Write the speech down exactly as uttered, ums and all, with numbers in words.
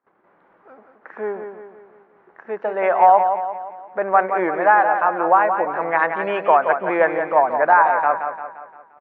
คือคือจะเลย์ออฟเป็นวันอื่นไม่ได้หรอครับหรือว่าให้ผมทำงานที่นี่ก่อนสักเดือนก่อนก็ได้ครับ